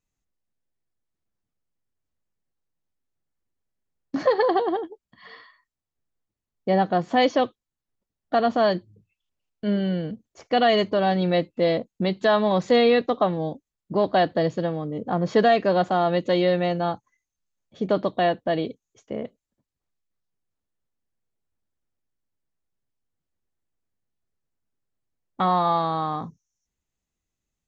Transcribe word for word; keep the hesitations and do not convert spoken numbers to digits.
いや、なんか最初からさ、うん、力入れとるアニメって、めっちゃもう声優とかも豪華やったりするもんね。あの主題歌がさ、めっちゃ有名な人とかやったりして。ああ、